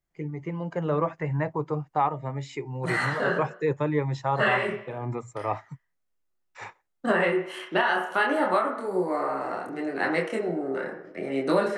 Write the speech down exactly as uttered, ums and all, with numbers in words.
كلمتين ممكن لو رحت هناك وتهت أعرف أمشي أموري، إنما لو رحت إيطاليا مش هعرف أعمل أيوه. الكلام ده الصراحة. أيوه. لأ، أسبانيا برضه من الأماكن يعني دول